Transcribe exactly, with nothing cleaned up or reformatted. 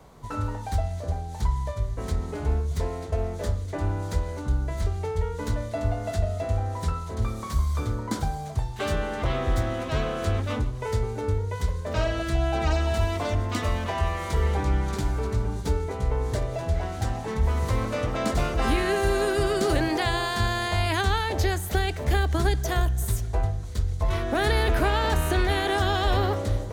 Tots running across the meadow,